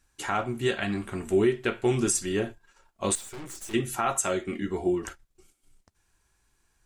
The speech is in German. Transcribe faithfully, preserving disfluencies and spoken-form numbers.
haben wir einen Konvoi der Bundeswehr aus fünfzehn Fahrzeugen überholt.